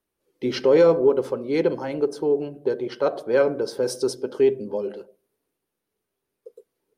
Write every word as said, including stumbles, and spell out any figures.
Die Steuer wurde von jedem eingezogen, der die Stadt während des Festes betreten wollte.